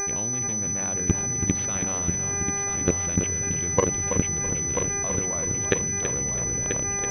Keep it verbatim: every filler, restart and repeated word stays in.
The only thing that matters is you sign on to the center. Otherwise,